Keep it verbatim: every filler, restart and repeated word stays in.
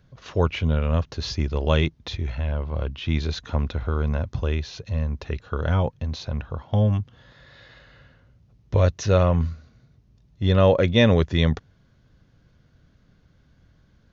fortunate enough to see the light, to have uh, Jesus come to her in that place and take her out and send her home. But, um, you know, again, with the imp-